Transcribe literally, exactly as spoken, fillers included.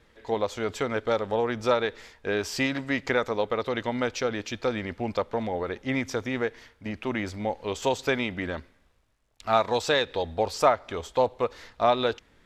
Con l'associazione per valorizzare eh, Silvi, creata da operatori commerciali e cittadini, punta a promuovere iniziative di turismo eh, sostenibile. A Roseto, Borsacchio, stop al